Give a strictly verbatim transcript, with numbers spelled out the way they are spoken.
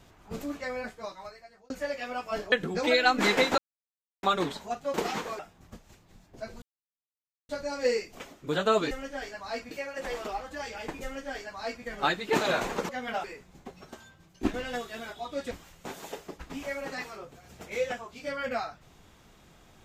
প্রচুর camera stock আমাদের কাছে, হোলসেলে ক্যামেরা পাওয়া যায়। ঢুকে এরকম দেখেই তো মানুষ কত বোঝাতে হবে বোঝাতে হবে ক্যামেরা চাই না আইপি ক্যামেরা চাই, বলো আরো চাই আইপি ক্যামেরা চাই না IP camera IP camera camera camera নাও ক্যামেরা কত চাই, কি ক্যামেরা চাই বলো। এই দেখো কি ক্যামেরাটা